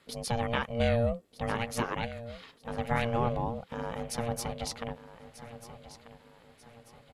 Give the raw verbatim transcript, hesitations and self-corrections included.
So they're not new, they're not exotic, uh, they're very normal, uh, and some would say just kind of, some would say just kind of